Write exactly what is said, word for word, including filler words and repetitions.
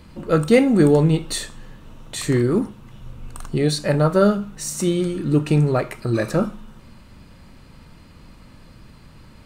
Again, we will need to use another C looking like a letter.